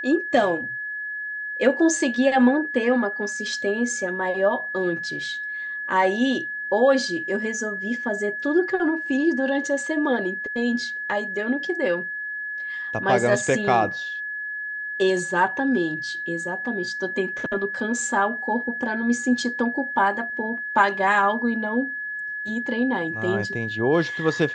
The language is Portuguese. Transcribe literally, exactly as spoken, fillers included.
Então, eu conseguia manter uma consistência maior antes. Aí, hoje, eu resolvi fazer tudo que eu não fiz durante a semana, entende? Aí deu no que deu. Tá Mas pagando os assim, pecados. exatamente, exatamente. Estou tentando cansar o corpo para não me sentir tão culpada por pagar algo e não ir treinar, Ah, entende? entendi. Hoje o que você